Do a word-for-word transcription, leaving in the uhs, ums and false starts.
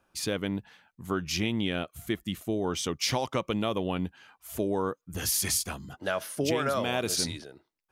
seven, Virginia fifty-four. So chalk up another one for the system. Now four and oh Madison this season.